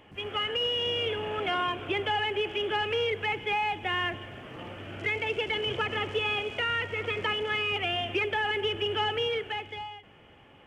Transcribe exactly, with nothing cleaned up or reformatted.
cinco mil uno, ciento veinticinco mil pesetas, treinta y siete mil cuatrocientos sesenta y nueve, ciento veinticinco mil pesetas.